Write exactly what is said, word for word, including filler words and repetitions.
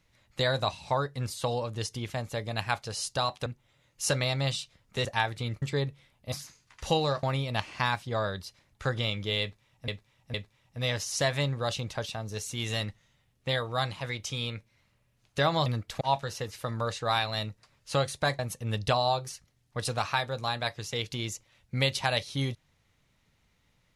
They're the heart and soul of this defense. They're going to have to stop them. Sammamish, this averaging one hundred and Puller twenty and a half yards per game, Gabe. And they, and they have seven rushing touchdowns this season. They're a run-heavy team. They're almost in opposites from Mercer Island. So expect in the Dogs, which are the hybrid linebacker safeties. Mitch had a huge